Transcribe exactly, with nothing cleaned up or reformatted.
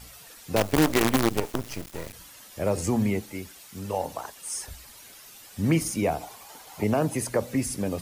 da druge ljude učite razumjeti novac. Misija, financijska pismenost